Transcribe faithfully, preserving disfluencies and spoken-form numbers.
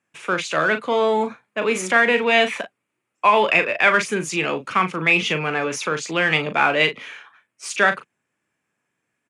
first article that we started with, all ever since, you know, confirmation when I was first learning about it, struck